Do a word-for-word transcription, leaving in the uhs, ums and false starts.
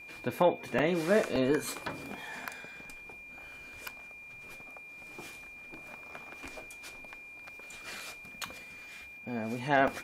The fault today with it is uh, we have